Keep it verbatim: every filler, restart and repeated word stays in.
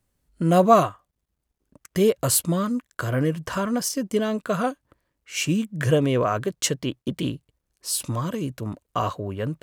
न वा, ते अस्मान् करनिर्धारणस्य दिनाङ्कः शीघ्रमेव आगच्छति इति स्मारयितुम् आहूयन्त।